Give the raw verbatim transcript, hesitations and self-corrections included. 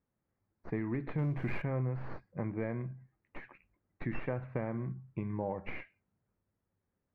They returned to Sheerness and then to Chatham in March.